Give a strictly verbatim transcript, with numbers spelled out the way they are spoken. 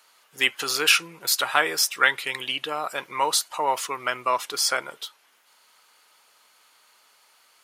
The position is the highest-ranking leader and most powerful member of the Senate.